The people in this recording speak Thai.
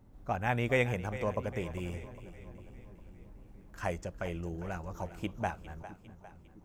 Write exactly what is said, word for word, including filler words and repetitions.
ก่อนหน้านี้ก็ยังเห็นทำตัวปกติดีใครจะไปรู้ล่ะว่าเขาคิดแบบนั้น